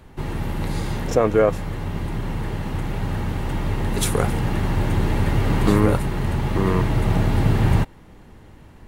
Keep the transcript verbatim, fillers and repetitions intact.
Sounds rough. It's rough. It's mm. rough. Mm.